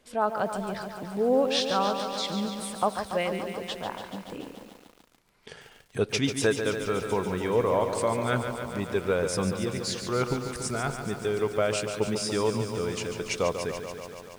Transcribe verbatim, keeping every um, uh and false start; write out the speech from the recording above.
Ich frage an dich, wo steht die Schweiz aktuell in den Gesprächen mit dir? Ja, die Schweiz hat vor einem Jahr angefangen, wieder Sondierungsgespräche aufzunehmen mit der Europäischen Kommission. Da ist eben die Staatssekretärin